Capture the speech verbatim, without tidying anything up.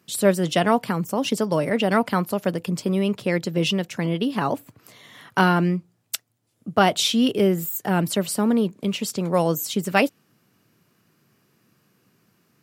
She serves as general counsel. She's a lawyer, general counsel for the Continuing Care Division of Trinity Health. Um, but she is um, serves so many interesting roles. She's a vice